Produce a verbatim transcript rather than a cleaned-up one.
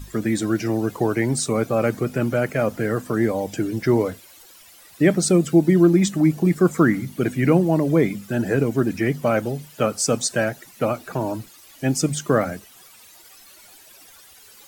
for these original recordings, so I thought I'd put them back out there for you all to enjoy. The episodes will be released weekly for free, but if you don't want to wait, then head over to jake bible dot substack dot com and subscribe.